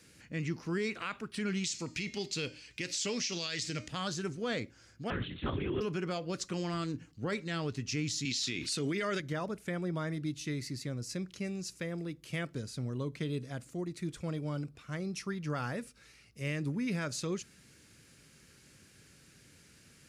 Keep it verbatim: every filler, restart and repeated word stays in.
and you create opportunities for people to get socialized in a positive way. Why don't you tell me a little bit about what's going on right now at the J C C? So we are the Galbert Family Miami Beach J C C on the Simpkins Family Campus, and we're located at forty-two twenty-one Pine Tree Drive, and we have social